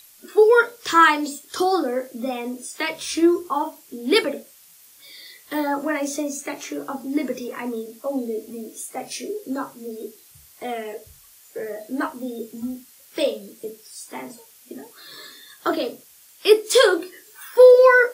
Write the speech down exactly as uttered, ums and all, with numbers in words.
four times taller than Statue of Liberty. Uh, when I say Statue of Liberty, I mean only the statue, not the uh, uh, not the thing it stands for, you know. Okay, it took four